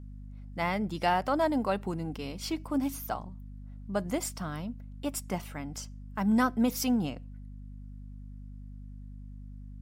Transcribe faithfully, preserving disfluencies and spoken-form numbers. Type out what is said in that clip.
난 네가 떠나는 걸 보는 게 싫곤 했어. But this time, it's different. I'm not missing you.